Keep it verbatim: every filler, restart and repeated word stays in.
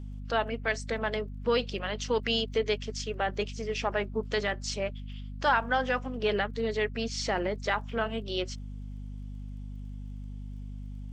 তো আমি first time মানে বই কি মানে ছবিতে দেখেছি বা দেখেছি যে সবাই ঘুরতে যাচ্ছে। তো আমরাও যখন গেলাম দুই হাজার বিশ সালে জাফলং এ গিয়েছি।